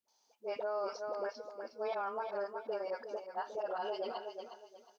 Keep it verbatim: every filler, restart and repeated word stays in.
Pero es muy llamativo de lo que se está cerrando ya.